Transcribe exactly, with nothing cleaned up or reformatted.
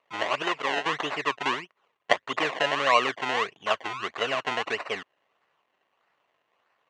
నావలో ప్రయోగం చేసేటప్పుడు తప్పు చేస్తాననే ఆలోచనే నాకు నిద్ర లేకుండా చేస్తాను.